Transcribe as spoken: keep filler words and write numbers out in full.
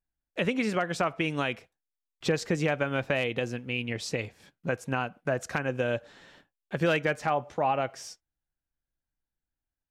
I think it's just Microsoft being like, just because you have M F A doesn't mean you're safe. That's not, that's kind of the, I feel like that's how products